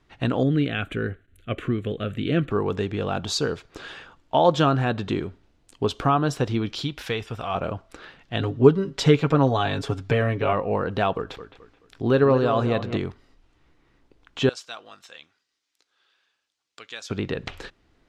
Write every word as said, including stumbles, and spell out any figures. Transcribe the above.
and only after approval of the emperor would they be allowed to serve. All John had to do was promise that he would keep faith with Otto and wouldn't take up an alliance with Berengar or Adalbert. Literally, Literally all he had to do. Just that one thing. But guess what he did?